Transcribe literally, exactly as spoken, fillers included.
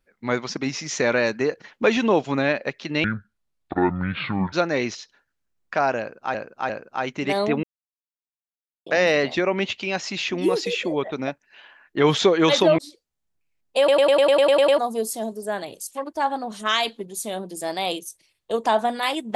Mas vou ser bem sincero, é. de- Mas de novo, né? É que nem Pra mim, Senhor dos Anéis. Cara, aí, aí- aí teria que ter um. Não É, entra. geralmente quem assiste um não assiste o outro, né? Eu sou, eu Mas sou eu, muito. eu, eu, eu, eu, eu, eu não vi O Senhor dos Anéis. Quando tava no hype do Senhor dos Anéis, eu tava na